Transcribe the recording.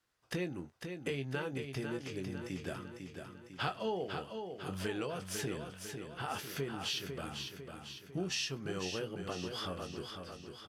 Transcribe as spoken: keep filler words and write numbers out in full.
תנו אינה ניתנת למדידה. האור ולא הצל, האפל שבה, הוא שמעורר בנו חרדות.